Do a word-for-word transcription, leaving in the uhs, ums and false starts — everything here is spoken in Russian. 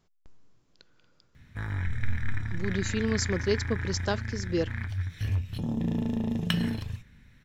буду фильмы смотреть по приставке сбер